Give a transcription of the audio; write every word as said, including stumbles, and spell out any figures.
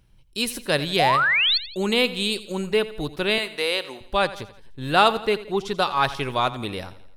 इस करियै उ'नें गी उं'दे पुत्तरें दे रूपा च लव ते कुश दा आशीर्वाद मिलेआ।